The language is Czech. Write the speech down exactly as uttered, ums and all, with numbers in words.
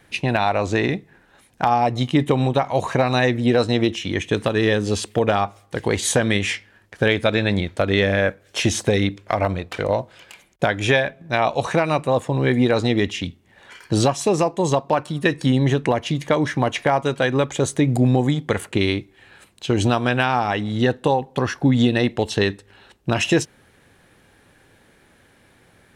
nárazy a díky tomu ta ochrana je výrazně větší. Ještě tady je ze spoda takový semiš, který tady není. Tady je čistý aramid. Jo? Takže ochrana telefonu je výrazně větší. Zase za to zaplatíte tím, že tlačítka už mačkáte tadyhle přes ty gumové prvky, což znamená, je to trošku jiný pocit. Naštěstí